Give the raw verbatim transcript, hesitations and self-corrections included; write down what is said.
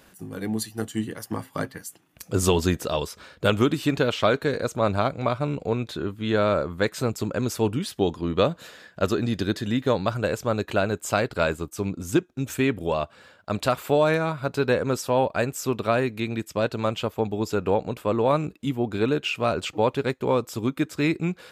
weil den muss ich natürlich erstmal freitesten. So sieht's aus. Dann würde ich hinter Schalke erstmal einen Haken machen und wir wechseln zum M S V Duisburg rüber, also in die dritte Liga und machen da erstmal eine kleine Zeitreise zum siebten Februar. Am Tag vorher hatte der M S V eins zu drei gegen die zweite Mannschaft von Borussia Dortmund verloren. Ivo Grilic war als Sportdirektor zurückgetreten.